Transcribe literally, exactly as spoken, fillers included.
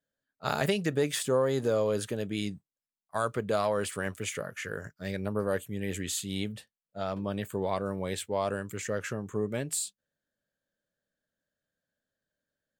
Uh, I think the big story, though, is going to be ARPA dollars for infrastructure. I think a number of our communities received uh, money for water and wastewater infrastructure improvements.